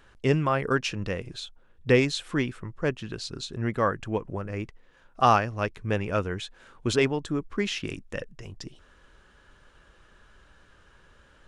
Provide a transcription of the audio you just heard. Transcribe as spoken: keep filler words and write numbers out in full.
In my urchin days, days free from prejudices in regard to what one ate, I, like many others, was able to appreciate that dainty.